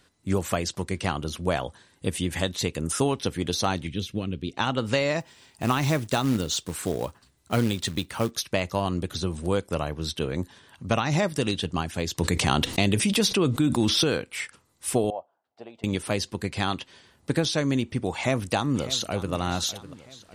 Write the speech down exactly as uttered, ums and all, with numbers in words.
your Facebook account as well. If you've had second thoughts, if you decide you just want to be out of there, and I have done this before, only to be coaxed back on because of work that I was doing, but I have deleted my Facebook account. And if you just do a Google search for deleting your Facebook account, because so many people have done this over the last